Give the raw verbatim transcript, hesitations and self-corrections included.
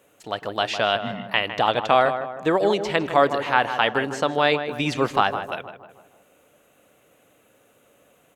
like Alesha mm-hmm. and Dagatar, there were only ten cards that had hybrid in some way. These were five of them.